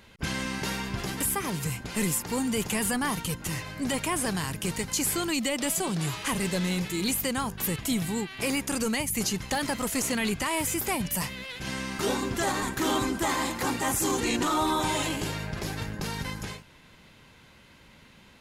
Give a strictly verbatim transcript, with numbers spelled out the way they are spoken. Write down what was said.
Salve, risponde Casa Market. Da Casa Market ci sono idee da sogno, arredamenti, liste nozze, tivù, elettrodomestici, tanta professionalità e assistenza. Conta, conta, conta su di noi.